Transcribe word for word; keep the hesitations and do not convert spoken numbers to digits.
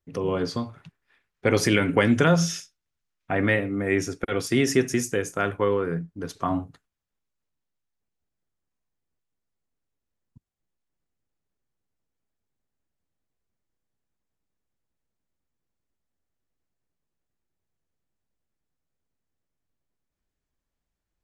y todo eso. Pero si lo encuentras, ahí me, me dices, pero sí, sí existe, está el juego de, de Spawn.